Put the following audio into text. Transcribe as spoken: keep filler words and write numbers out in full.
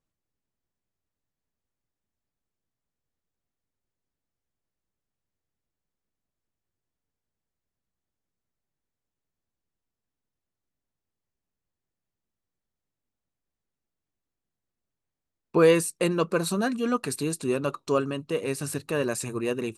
Pues en lo personal, yo lo que estoy estudiando actualmente es acerca de la seguridad de la